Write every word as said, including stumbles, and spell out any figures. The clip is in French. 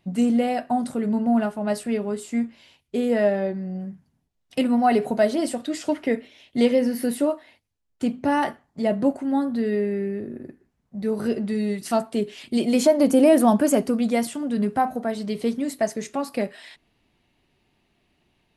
délai entre le moment où l'information est reçue et, euh, et le moment où elle est propagée. Et surtout, je trouve que les réseaux sociaux, t'es pas, il y a beaucoup moins de, de, ré- de, enfin, t'es- les, les chaînes de télé, elles ont un peu cette obligation de ne pas propager des fake news parce que je pense que